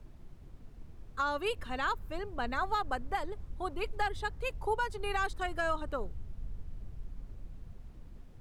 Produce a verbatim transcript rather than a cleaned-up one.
આવી ખરાબ ફિલ્મ બનાવવા બદલ હું દિગ્દર્શકથી ખૂબ જ નિરાશ થઈ ગયો હતો.